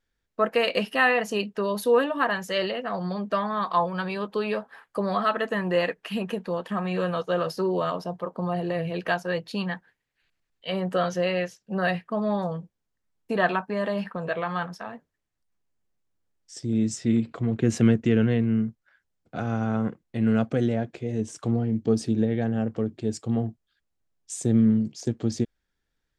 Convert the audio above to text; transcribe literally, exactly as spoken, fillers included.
Porque es que, a ver, si tú subes los aranceles a un montón a, a un amigo tuyo, ¿cómo vas a pretender que, que tu otro amigo no te lo suba? O sea, por como es el, es el caso de China. Entonces, no es como tirar la piedra y esconder la mano, ¿sabes? Sí, sí, como que se metieron en, ah, en una pelea que es como imposible de ganar porque es como se, se pusieron